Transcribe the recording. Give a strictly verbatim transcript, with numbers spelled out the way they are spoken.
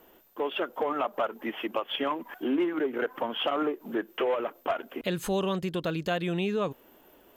cosa con la participación libre y responsable de todas las partes. El Foro Antitotalitario Unido